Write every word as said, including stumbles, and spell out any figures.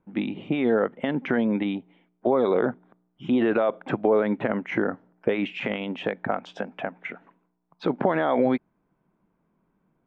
be here of entering the boiler, heated up to boiling temperature, phase change at constant temperature. So point out when we